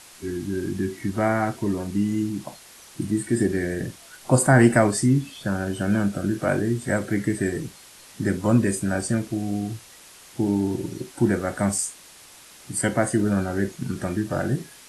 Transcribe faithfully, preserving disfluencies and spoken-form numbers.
de, de, de Cuba, Colombie. Ils disent que c'est des... Costa Rica aussi, j'en ai entendu parler. J'ai appris que c'est des bonnes destinations pour, pour, pour les vacances. Je ne sais pas si vous en avez entendu parler.